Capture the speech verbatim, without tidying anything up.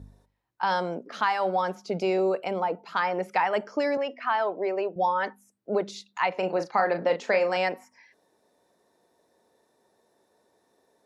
um, Kyle wants to do in like Pie in the Sky. Like clearly Kyle really wants, which I think was part of the Trey Lance